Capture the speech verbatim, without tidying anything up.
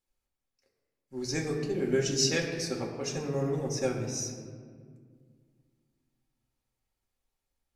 Vous évoquez le logiciel qui sera prochainement mis en service.